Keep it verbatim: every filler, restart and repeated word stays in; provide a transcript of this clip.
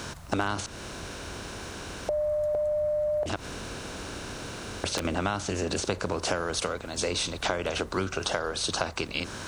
Hamas. I mean, Hamas is a despicable terrorist organisation. It carried out a brutal terrorist attack in, in